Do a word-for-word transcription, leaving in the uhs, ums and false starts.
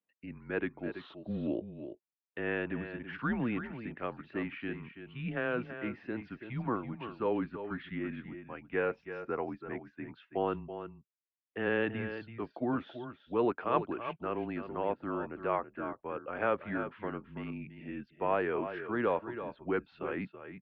in medical school. And it was an extremely interesting conversation. He has a sense of humor, which is always appreciated with my guests. That always makes things fun. And he's, of course, well accomplished, not only as an author and a doctor, but I have here in front of me his bio straight off of his website,